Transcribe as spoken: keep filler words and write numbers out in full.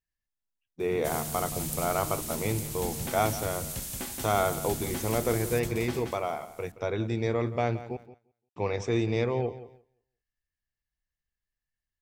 de, a- para comprar apartamentos, casas, o sea, utilizan la tarjeta de crédito para prestar el dinero al banco. Con ese dinero